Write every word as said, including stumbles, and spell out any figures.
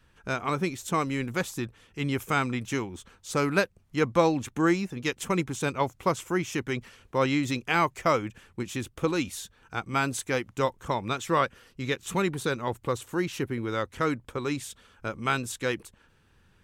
Uh, and I think it's time you invested in your family jewels. So let your bulge breathe and get twenty percent off plus free shipping by using our code, which is police at manscaped dot com. That's right, you get twenty percent off plus free shipping with our code police at manscaped